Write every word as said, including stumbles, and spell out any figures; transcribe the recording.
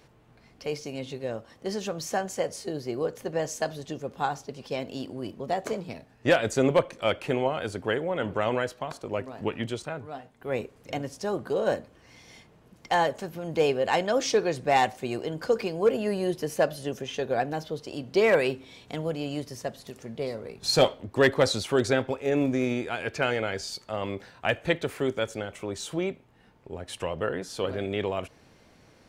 Tasting as you go. This is from Sunset Susie. What's the best substitute for pasta if you can't eat wheat? Well, that's in here. Yeah, it's in the book. Uh, quinoa is a great one, and brown rice pasta, like right. what you just had. Right, great. And it's still good. Uh, from David, I know sugar's bad for you. In cooking, what do you use to substitute for sugar? I'm not supposed to eat dairy, and what do you use to substitute for dairy? So, great questions. For example, in the uh, Italian ice, um, I picked a fruit that's naturally sweet, like strawberries, so right. I didn't need a lot of